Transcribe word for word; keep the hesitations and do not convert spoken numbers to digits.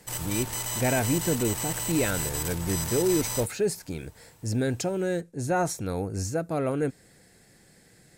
Garavito był tak pijany, że gdy był już po wszystkim, zmęczony zasnął z zapalonym